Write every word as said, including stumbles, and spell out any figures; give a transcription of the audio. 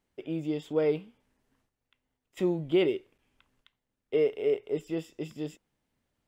the easiest way to get it. It, it it's just it's just